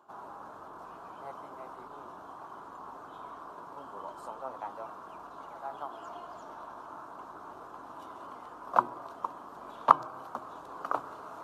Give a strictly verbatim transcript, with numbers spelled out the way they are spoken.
Nghe thì nghe thì không của bọn sống ra phải đàn cho đàn cho